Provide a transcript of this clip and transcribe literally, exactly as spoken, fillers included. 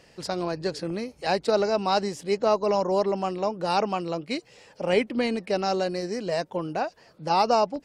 సంఘం అధ్యక్షుడిని. యాక్చువల్గా మాది శ్రీకాకుళం రూరల్ మండలం గార్ మండలంకి రైట్ మెయిన్ కెనాల్ అనేది లేకుండా దాదాపు